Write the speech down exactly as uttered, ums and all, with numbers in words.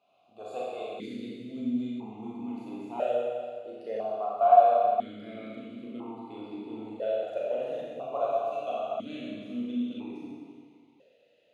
Yo sé que sé que es muy, muy, como muy comercializado y que las pantallas, bueno, cada rato nosotros vemos que los círculos y tal, hasta pones el mismo corazoncito, ¿no? Bueno, solo tengo televisión.